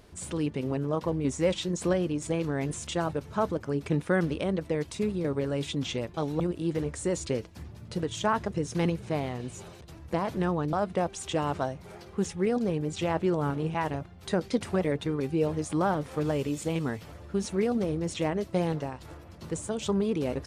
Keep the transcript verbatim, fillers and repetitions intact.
sleeping when local musicians Lady Zamer and Sjava publicly confirmed the end of their two-year relationship. Alu even existed, to the shock of his many fans. That no one loved up Sjava, whose real name is Jabulani Hatta, took to Twitter to reveal his love for Lady Zamer, whose real name is Janet Banda. The social media